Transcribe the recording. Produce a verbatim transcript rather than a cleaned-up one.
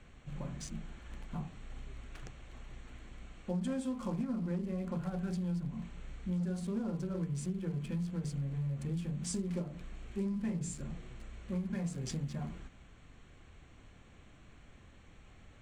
关系。好，我们就会说 coherent gradient echo 它的特性就是什么？你的所有的这个 residual transverse magnetization 是一个 in phase 的 in phase 的现象。